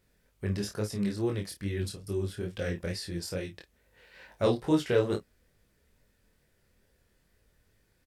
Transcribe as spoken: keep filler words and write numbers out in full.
when discussing his own experience of those who have died by suicide. I will post relevant